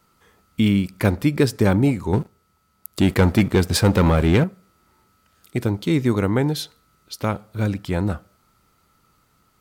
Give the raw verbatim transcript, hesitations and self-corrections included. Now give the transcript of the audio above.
Οι Cantigas de Amigo και οι Cantigas de Santa Maria ήταν και οι δύο γραμμένες στα γαλλικιανά.